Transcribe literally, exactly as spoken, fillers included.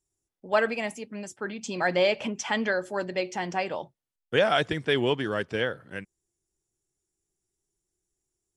what are we going to see from this Purdue team? Are they a contender for the Big Ten title? Yeah, I think they will be right there. And